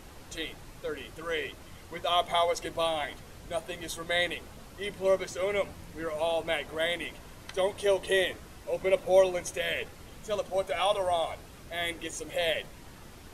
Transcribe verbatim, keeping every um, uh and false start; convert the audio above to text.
T thirty-three. With our powers combined, nothing is remaining. E pluribus unum, we are all mad graining. Don't kill kin, open a portal instead. Teleport to Alderaan, and get some head.